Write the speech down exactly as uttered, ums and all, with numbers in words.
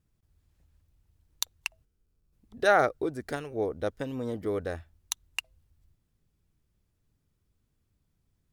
Da a odzi kan wɔ dapɛn mu nye dwowda.